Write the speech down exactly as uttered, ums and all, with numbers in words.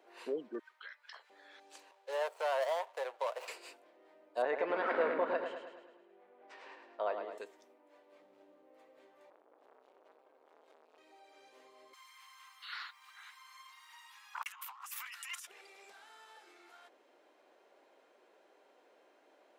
Jag sa Ätterboy. Ja, hur kan man äta en boy? Ja, givetvis.